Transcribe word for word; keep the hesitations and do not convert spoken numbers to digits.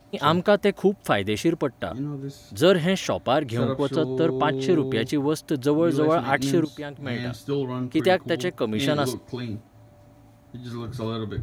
आमकां तें खूब फायदेशीर पडटा. जर हें शॉपार घेवंक वचत तर पांचशें रुपयाची वस्त जवळ जवळ आठशें रुपयांक मेळटा. कित्याक ताचें कमिशन आसता.